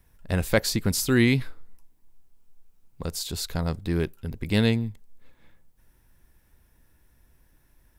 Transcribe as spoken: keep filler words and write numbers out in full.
And effect sequence three, let's just kind of do it in the beginning.